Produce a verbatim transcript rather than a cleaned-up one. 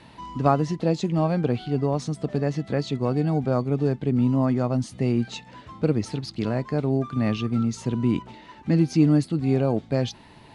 dvadeset trećeg novembra hiljadu osamsto pedeset treće. godine u Beogradu je preminuo Jovan Stejić, prvi srpski lekar u Kneževini Srbiji. Medicinu je studirao u Pešti.